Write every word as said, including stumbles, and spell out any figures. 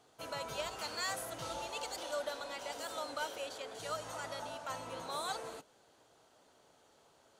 Di bagian karena sebelum ini kita juga udah mengadakan lomba fashion show, itu ada di Panbil Mall.